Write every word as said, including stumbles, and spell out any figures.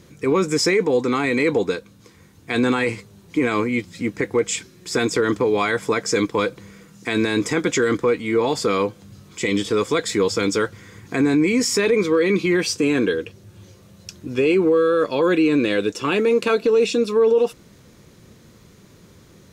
it was disabled and I enabled it. And then I, you know, you, you pick which sensor input wire, flex input, and then temperature input, you also change it to the flex fuel sensor. And then these settings were in here standard. They were already in there. The timing calculations were a little...